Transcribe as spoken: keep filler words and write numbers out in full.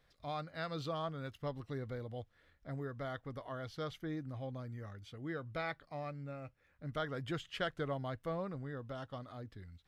on Amazon, and it's publicly available. And we are back with the R S S feed and the whole nine yards. So we are back on, uh, in fact, I just checked it on my phone, and we are back on iTunes.